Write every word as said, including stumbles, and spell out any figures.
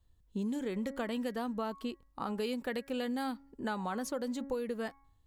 இன்னும் ரெண்டு கடைங்க தான் பாக்கி. அங்கேயும் கிடைக்கலன்னா நான் மனசொடைஞ்சு போயிடுவேன்.